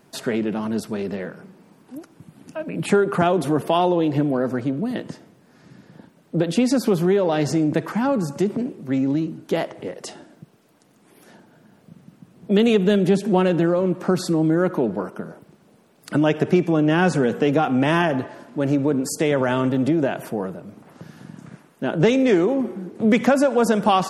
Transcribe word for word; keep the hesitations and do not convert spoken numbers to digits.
frustrated on his way there. I mean, church crowds were following him wherever he went. But Jesus was realizing the crowds didn't really get it. Many of them just wanted their own personal miracle worker. And like the people in Nazareth, they got mad when he wouldn't stay around and do that for them. Now, they knew, because it was impossible